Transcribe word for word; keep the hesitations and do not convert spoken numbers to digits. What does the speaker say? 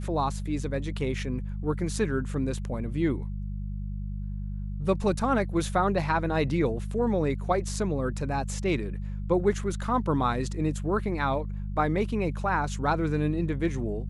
philosophies of education were considered from this point of view. The Platonic was found to have an ideal formally quite similar to that stated, but which was compromised in its working out by making a class rather than an individual